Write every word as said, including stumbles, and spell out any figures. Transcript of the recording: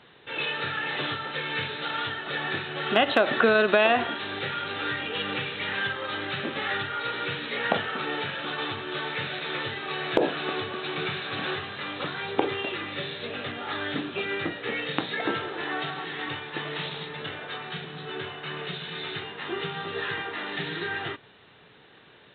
Ne csak körbe.